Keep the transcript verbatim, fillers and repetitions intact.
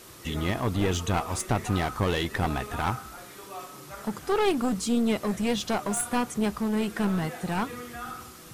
godzinie odjeżdża ostatnia kolejka metra? O której godzinie odjeżdża ostatnia kolejka metra?